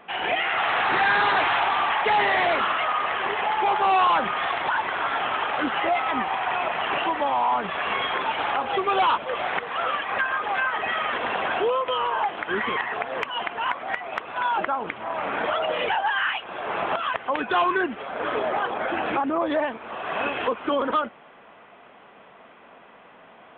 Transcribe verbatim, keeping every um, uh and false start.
Yes! Get it! Come on! He's hitting! Come on! Have some of that! Come on! Who's it? It's down. Oh, it's down in! I know, yeah. What's going on?